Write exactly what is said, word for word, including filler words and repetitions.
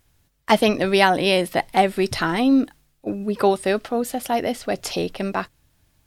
I think the reality is that every time we go through a process like this, we're taken back.